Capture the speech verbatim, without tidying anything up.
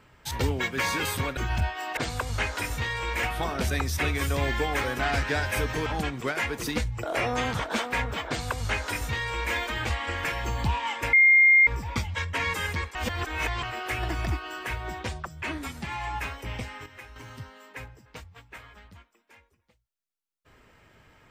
Boom, it's just when Fonz ain't slinging no ball, and I got to put on gravity.